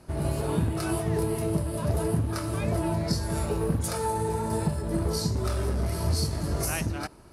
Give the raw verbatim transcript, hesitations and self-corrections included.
Nice, right?